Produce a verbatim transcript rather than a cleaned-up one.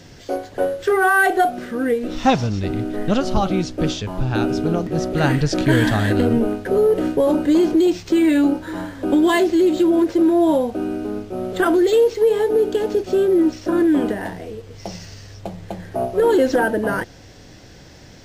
Try the priest. Heavenly. Not as hearty as Bishop, perhaps, but not as bland as Curate either. And good for business, too. Always leaves you wanting more. Trouble is, we only get it in Sundays. Lawyers rather nice.